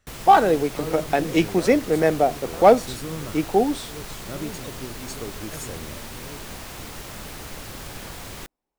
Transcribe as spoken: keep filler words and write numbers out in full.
Finally, we can put an equals in. Remember, the quote equals